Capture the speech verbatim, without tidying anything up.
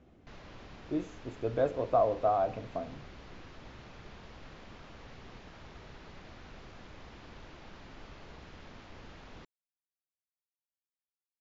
This is the best Otak Otak I can find.